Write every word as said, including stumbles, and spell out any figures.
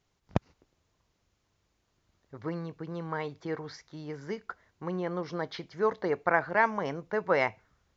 Вы не понимаете русский язык? Мне нужна четвертая программа эн тэ вэ.